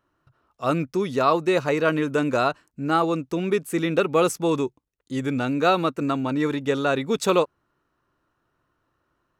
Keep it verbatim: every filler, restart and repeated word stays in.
ಅಂತೂ ಯಾವ್ದೇ ಹೈರಾಣಿಲ್ದಂಗ ನಾವೊಂದ್ ತುಂಬಿದ್ ಸಿಲಿಂಡರ್ ಬಳಸ್ಭೌದು, ಇದ್ ನಂಗ ಮತ್ ನಮ್ ಮನಿಯವ್ರಿಗೆಲ್ಲಾರಿಗೂ ಛೊಲೋ.